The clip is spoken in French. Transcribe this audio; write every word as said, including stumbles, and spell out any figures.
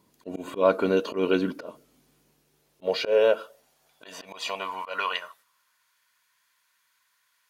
On vous fera connaître le résultat. Mon cher, les émotions ne vous valent rien.